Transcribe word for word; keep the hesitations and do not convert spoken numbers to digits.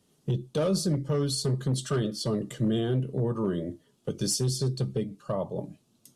It does impose some constraints on command ordering, but this isn't a big problem.